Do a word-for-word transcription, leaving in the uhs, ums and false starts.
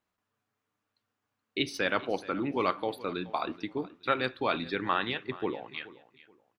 Essa era posta lungo la costa del Baltico, tra le attuali Germania e Polonia.